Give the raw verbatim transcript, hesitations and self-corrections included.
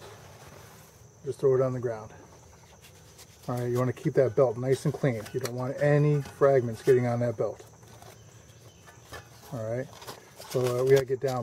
Just throw it on the ground. All right, you want to keep that belt nice and clean. You don't want any fragments getting on that belt. All right, so uh, we gotta get down